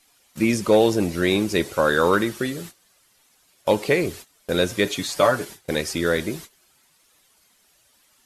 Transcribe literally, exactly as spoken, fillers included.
these goals and dreams a priority for you? Okay, then let's get you started. Can I see your I D?